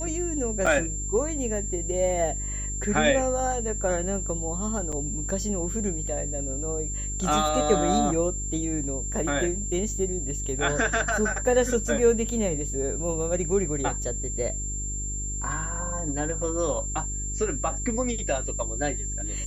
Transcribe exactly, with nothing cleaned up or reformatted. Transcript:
そういうのがすっはい。ごい苦手で、はい。車はだからなんかもう母の昔のお古みたいなのの傷つけてもいいあよっていうのを借あ、りて運はい。転してるんですけあど、はそっはから卒はい。業できないです。もう周りゴリゴリやっあ、ちゃってて。ああ、なるほど。あ、それバックモニターとかもないですかね？